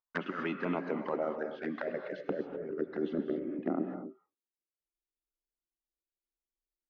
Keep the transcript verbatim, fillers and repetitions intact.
es limiten a temporades, encara que es tracta de creixement.